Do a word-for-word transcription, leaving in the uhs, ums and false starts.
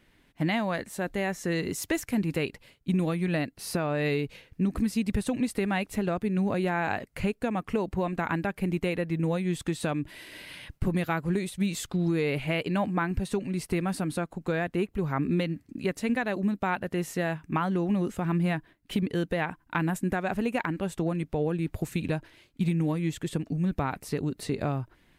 Han er jo altså deres øh, spidskandidat i Nordjylland, så øh, nu kan man sige, at de personlige stemmer er ikke talt op endnu, og jeg kan ikke gøre mig klog på, om der er andre kandidater i det nordjyske, som på mirakuløs vis skulle øh, have enormt mange personlige stemmer, som så kunne gøre, at det ikke blev ham. Men jeg tænker da umiddelbart, at det ser meget lovende ud for ham her, Kim Edberg Andersen. Der er i hvert fald ikke andre store nye borgerlige profiler i det nordjyske, som umiddelbart ser ud til at